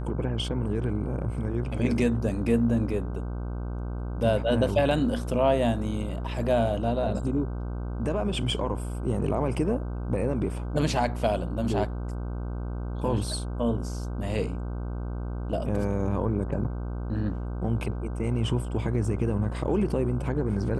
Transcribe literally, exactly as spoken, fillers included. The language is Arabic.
كوبري هشام من غير ال... من غير الحاجات جميل دي. جدا جدا جدا. ده ده ده فعلا اختراع يعني، حاجة. لا لا لا. قصدي له ده بقى مش مش قرف يعني، اللي عمل كده بني ادم بيفهم. ده مش عك فعلا، ده مش عك. ده مش عك خالص. خالص نهائي. لا اتفق. أه هقول لك انا مم. ممكن ايه تاني شفته حاجه زي كده وناجحه؟ قول لي طيب انت حاجه بالنسبه لك